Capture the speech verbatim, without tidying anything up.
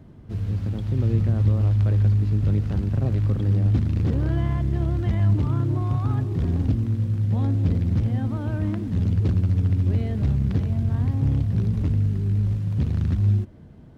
Esta canción va dedicada a todas las parejas que sintonizan Radio Cornellá.